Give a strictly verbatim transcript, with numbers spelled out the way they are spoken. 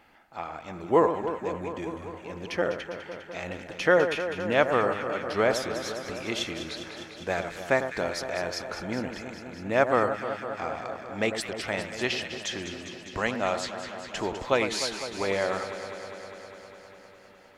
uh, in the world than we do in the church. And if the church never addresses the issues that affect us as a community, never uh, makes the transition to bring us to a place where